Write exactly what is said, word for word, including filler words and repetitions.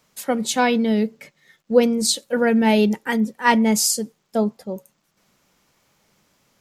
from Chinook winds remain anecdotal.